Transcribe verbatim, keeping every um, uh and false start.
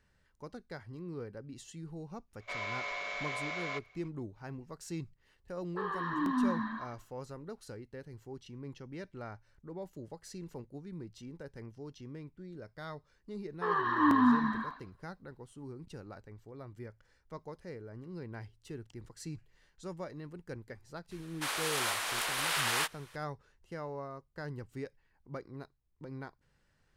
Có tất cả những người đã bị suy hô hấp và trở nặng, mặc dù đã được tiêm đủ hai mũi vaccine. Theo ông Nguyễn Văn Vĩnh Châu, à, Phó Giám đốc Sở Y tế Thành phố Hồ Chí Minh cho biết là độ bao phủ vaccine phòng covid mười chín tại Thành phố Hồ Chí Minh tuy là cao, nhưng hiện nay thì nhiều người dân từ các tỉnh khác đang có xu hướng trở lại thành phố làm việc và có thể là những người này chưa được tiêm vaccine. Do vậy nên vẫn cần cảnh giác trước những nguy cơ là số ca mắc mới tăng cao theo uh, ca nhập viện, bệnh nặng, bệnh nặng.